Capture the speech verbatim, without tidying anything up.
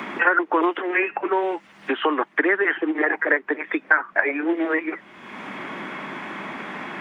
Entraron con otro vehículo, que son los tres de similares características, hay uno de ellos